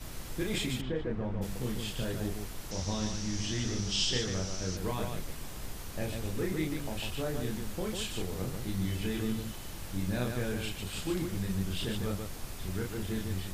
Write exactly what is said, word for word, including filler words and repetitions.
Finishing second on the points table behind New Zealand's Sarah O'Reilly. As the leading Australian point scorer in New Zealand, he now goes to Sweden in December to represent his